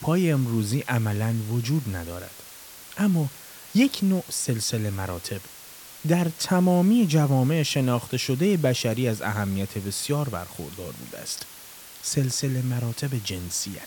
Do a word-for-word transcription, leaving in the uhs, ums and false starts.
پای امروزی عملاً وجود ندارد. اما یک نوع سلسله مراتب در تمامی جوامع شناخته شده بشری از اهمیت بسیار برخوردار بوده است. سلسله مراتب جنسیت.